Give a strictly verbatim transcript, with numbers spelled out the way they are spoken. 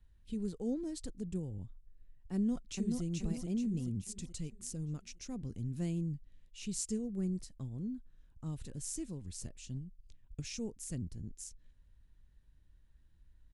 He was almost at the door, and not choosing, and not choosing by any choosing, means choosing, to take so much trouble in vain, she still went on, after a civil reception, a short sentence,